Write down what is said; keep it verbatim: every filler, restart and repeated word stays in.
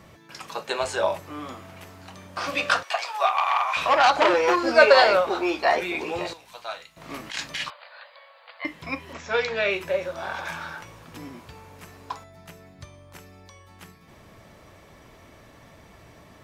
買ってますよ。うん。首硬いわ。ほらこれ首硬いよ。首痛い。首ものすごく硬い。うん。それが痛いわ。